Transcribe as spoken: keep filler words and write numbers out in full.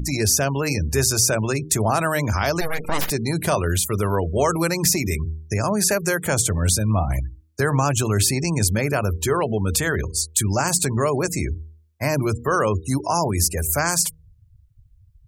the assembly and disassembly to honoring highly requested new colors for their award-winning seating, they always have their customers in mind. Their modular seating is made out of durable materials to last and grow with you. And with Burrow, you always get fast